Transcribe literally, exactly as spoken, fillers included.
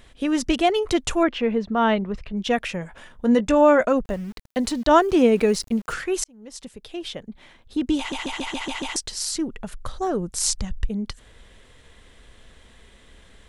He was beginning to torture his mind with conjecture when the door opened, and to Don Diego's increasing mystification, he beheld a suit of clothes step into